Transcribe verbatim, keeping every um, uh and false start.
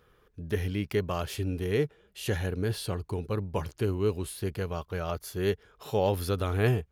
دہلی کے باشندے شہر میں سڑکوں پر بڑھتے ہوئے غصے کے واقعات سے خوف زدہ ہیں۔